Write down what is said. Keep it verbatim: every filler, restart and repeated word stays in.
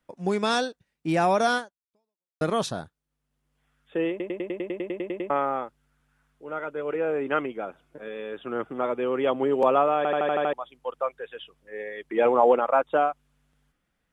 muy mal y ahora de rosa. Sí, una, una categoría de dinámicas. Eh, es una, una categoría muy igualada y lo más importante es eso, eh, pillar una buena racha